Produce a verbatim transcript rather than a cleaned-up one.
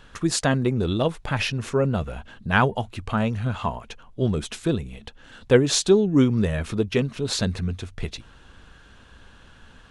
Notwithstanding the love-passion for another now occupying her heart, almost filling it, there is still room there for the gentler sentiment of pity.